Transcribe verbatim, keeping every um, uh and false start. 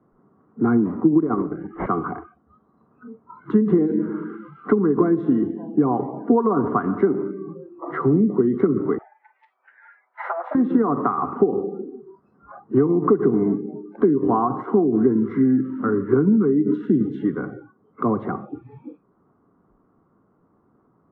难以估量的伤害。今天，中美关系要拨乱反正，重回正轨，首先需要打破由各种对华错误认知而人为砌起的高墙。